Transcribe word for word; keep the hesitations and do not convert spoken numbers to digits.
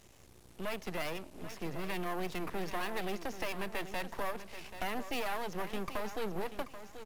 Late today, excuse me, the Norwegian Cruise Line released a statement that said, quote, N C L is working closely with the